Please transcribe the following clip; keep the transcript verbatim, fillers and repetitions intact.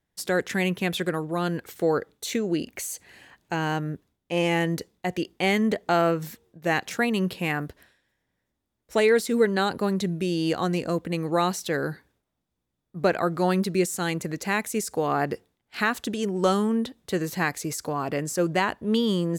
start. Training camps are going to run for two weeks. Um, and at the end of that training camp, players who are not going to be on the opening roster but are going to be assigned to the taxi squad have to be loaned to the taxi squad. And so that means